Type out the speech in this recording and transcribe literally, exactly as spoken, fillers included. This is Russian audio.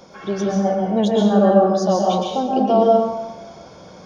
признаны международным сообществом и до